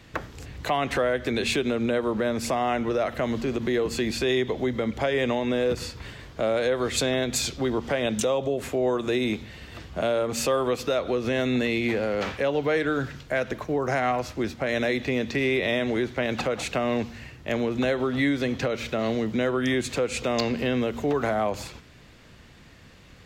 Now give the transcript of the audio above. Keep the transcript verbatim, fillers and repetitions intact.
contract, and it shouldn't have never been signed without coming through the B O C C, but we've been paying on this uh, ever since. We were paying double for the uh, service that was in the uh, elevator at the courthouse. We was paying A T and T, and we was paying Touchstone, and was never using Touchstone. We've never used Touchstone in the courthouse.